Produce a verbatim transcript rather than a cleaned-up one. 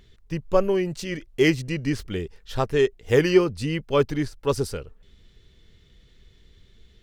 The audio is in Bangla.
তিপ্পান্ন ইঞ্চির এইচডি ডিসপ্লে, সাথে হেলিও জি পঁয়ত্রিশ প্রসেসর